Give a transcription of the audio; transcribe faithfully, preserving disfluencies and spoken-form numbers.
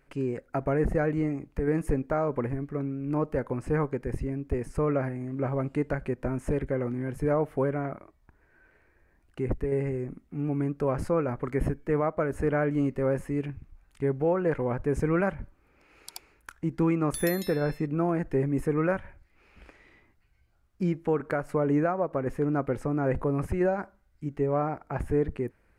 que aparece alguien, te ven sentado, por ejemplo, no te aconsejo que te sientes solas en las banquetas que están cerca de la universidad o fuera, que estés un momento a solas, porque se te va a aparecer alguien y te va a decir que vos le robaste el celular. Y tú inocente le vas a decir, no, este es mi celular. Y por casualidad va a aparecer una persona desconocida y te va a hacer que